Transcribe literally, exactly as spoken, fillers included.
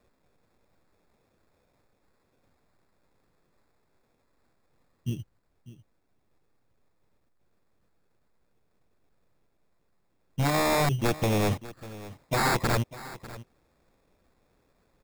Mhm, mhm. Oh, gitu. Oh, keren.